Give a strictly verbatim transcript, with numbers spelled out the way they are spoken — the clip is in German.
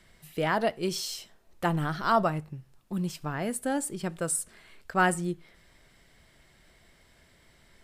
werde ich danach arbeiten. Und ich weiß das, ich habe das quasi